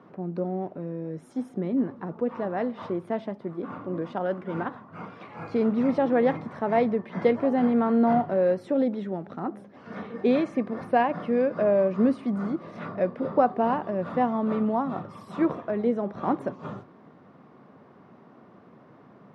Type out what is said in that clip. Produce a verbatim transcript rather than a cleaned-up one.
pendant euh, six semaines à Pointe-Laval chez Sache Atelier, donc de Charlotte Grimard, qui est une bijoutière joaillière qui travaille depuis quelques années maintenant euh, sur les bijoux empreintes. Et c'est pour ça que euh, je me suis dit euh, pourquoi pas euh, faire un mémoire sur euh, les empreintes.